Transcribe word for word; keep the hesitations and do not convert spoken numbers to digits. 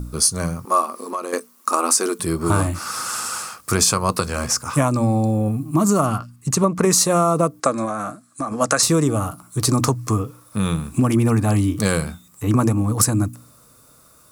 ですね。まあ生まれ変わらせるという部分、はい、プレッシャーもあったんじゃないですか。いやあのー、まずは一番プレッシャーだったのは、まあ、私よりはうちのトップ、うん、森みのりであり、ええ、今でもお世話になって